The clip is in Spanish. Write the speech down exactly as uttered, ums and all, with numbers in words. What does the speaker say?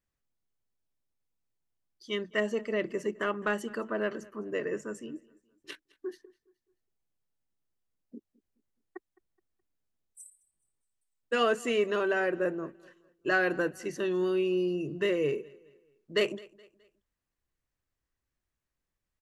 ¿Quién te hace creer que soy tan básica para responder eso así? No, sí, no, la verdad no. La verdad sí soy muy de, de,